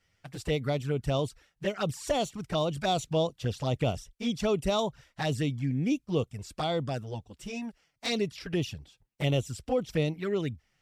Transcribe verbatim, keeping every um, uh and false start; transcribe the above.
Have to stay at Graduate Hotels. They're obsessed with college basketball, just like us. Each hotel has a unique look inspired by the local team and its traditions. And as a sports fan, you'll really